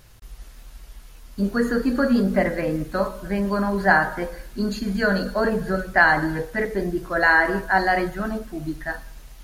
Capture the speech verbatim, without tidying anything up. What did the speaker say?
In questo tipo di intervento vengono usate incisioni orizzontali e perpendicolari alla regione pubica.